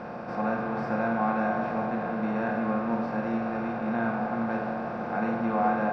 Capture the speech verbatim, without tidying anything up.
الصلاة والسلام على أشرف الأنبياء والمرسلين نبينا محمد عليه وعلى